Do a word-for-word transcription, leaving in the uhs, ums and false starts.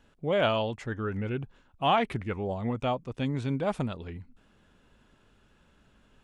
Well, Trigger admitted, I could get along without the things indefinitely.